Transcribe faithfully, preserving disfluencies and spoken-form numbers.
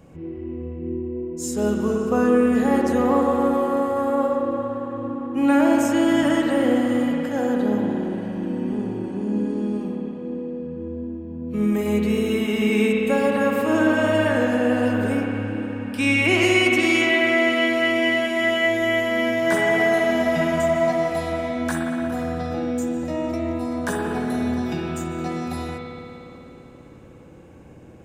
सब पर है जो नज़रे करम, मेरी तरफ भी कीजिए।